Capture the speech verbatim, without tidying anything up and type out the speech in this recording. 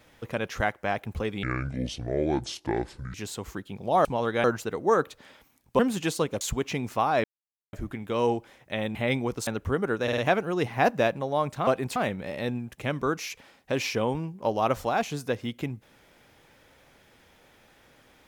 to kind of track back and play the angles and all that stuff. And he's just so freaking large, smaller guys that it worked. But in terms of just like a switching five who can go and hang with us on the perimeter, they haven't really had that in a long time. But in time, and Khem Birch has shown a lot of flashes that he can.